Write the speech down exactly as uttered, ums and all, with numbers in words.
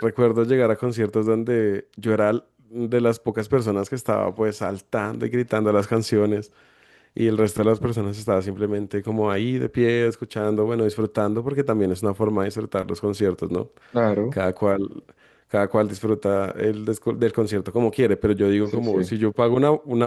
Recuerdo llegar a conciertos donde yo era l- de las pocas personas que estaba pues saltando y gritando las canciones y el resto de las personas estaba simplemente como ahí de pie, escuchando, bueno, disfrutando porque también es una forma de disfrutar los conciertos, ¿no? Claro, Cada cual, cada cual disfruta el, desco- del concierto como quiere, pero yo digo sí, como sí. si yo pago una, una